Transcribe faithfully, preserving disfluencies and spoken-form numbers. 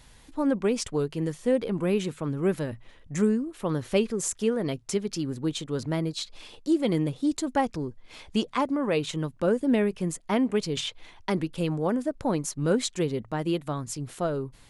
Upon the breastwork in the third embrasure from the river, drew, from the fatal skill and activity with which it was managed, even in the heat of battle, the admiration of both Americans and British, and became one of the points most dreaded by the advancing foe.